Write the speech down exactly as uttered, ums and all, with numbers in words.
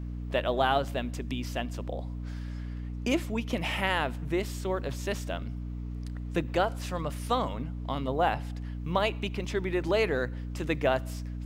that allows them to be sensible. If we can have this sort of system, the guts from a phone on the left might be contributed later to the guts